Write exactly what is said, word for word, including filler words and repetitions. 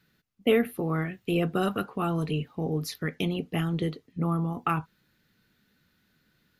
Therefore, the above equality holds for any bounded normal operator.